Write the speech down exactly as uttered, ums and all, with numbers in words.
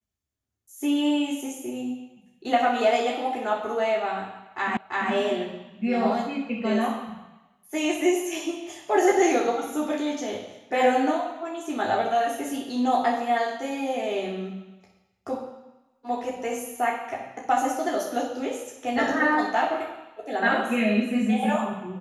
Sí, sí, sí. Y la familia de ella como que no aprueba a a él, ¿no? Biotípico, ¿no? Entonces sí, sí, sí. Por eso te digo, como súper cliché. Pero no, buenísima, la verdad es que sí. Y no, al final te como que te saca pasa esto de los plot twists, que no te puedo Ajá. contar porque no quiero que la veas, Okey, sí, sí, sí, pero sí, sí.